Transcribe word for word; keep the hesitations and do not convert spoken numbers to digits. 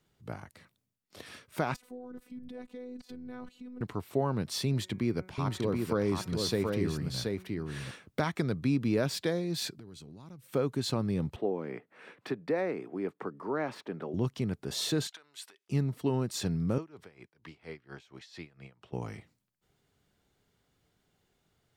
back. Fast forward a few decades, and now human performance seems to be the popular be phrase, the popular in, the safety phrase in the safety arena. Back in the B B S days, there was a lot of focus on the employee. Today, we have progressed into looking at the systems that influence and motivate the behaviors we see in the employee.